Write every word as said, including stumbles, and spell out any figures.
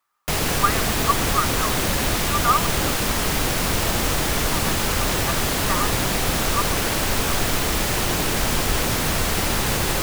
Why have we come for ourselves? We don't know ourselves. That's sad.